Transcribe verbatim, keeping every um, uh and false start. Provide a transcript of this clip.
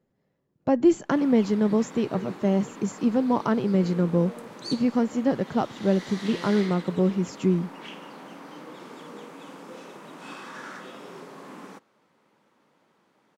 But this unimaginable state of affairs is even more unimaginable if you consider the club's relatively unremarkable history.